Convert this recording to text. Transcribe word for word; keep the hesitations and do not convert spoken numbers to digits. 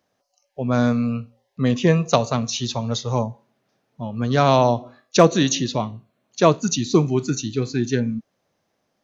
我们每天早上起床的时候，我们要叫自己起床，叫自己顺服自己，就是一件